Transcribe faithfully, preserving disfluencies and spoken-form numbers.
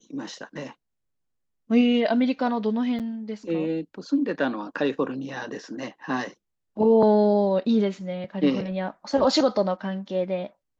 いましたね。えー、アメリカのどの辺ですか？えっと、住んでたのはカリフォルニアですね。はい。おー、いいですね、カリフォルえニア。それお仕事の関係で。